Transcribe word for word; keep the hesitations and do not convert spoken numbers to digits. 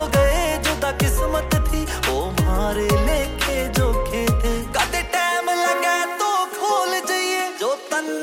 गए जुदा किस्मत थी वो मारे लेके जोखे थे कदे टाइम लगा तो खोल जाइए जो तन